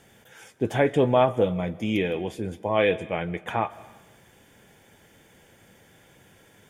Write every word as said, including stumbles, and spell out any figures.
The title "Mother, My Dear" was inspired by Micah.